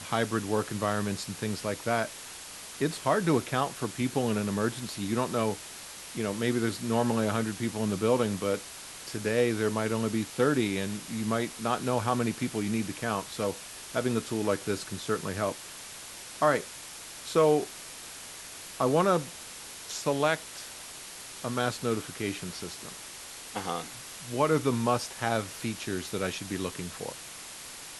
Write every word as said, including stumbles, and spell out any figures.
hybrid work environments and things like that, it's hard to account for people in an emergency. You don't know, you know, maybe there's normally one hundred people in the building, but today there might only be thirty, and you might not know how many people you need to count. So having a tool like this can certainly help. All right, so I want to select a mass notification system. Uh-huh. What are the must-have features that I should be looking for?